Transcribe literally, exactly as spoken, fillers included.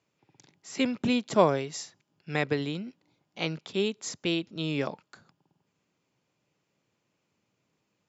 Simply Toys, Maybelline and Kate Spade New York.